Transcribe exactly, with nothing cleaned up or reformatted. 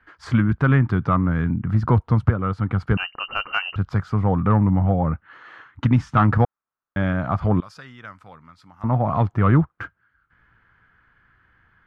slut eller inte, utan det finns gott om spelare som kan spela trettiosex års ålder om de har gnistan kvar eh, att hålla sig i den formen som han har, alltid har gjort.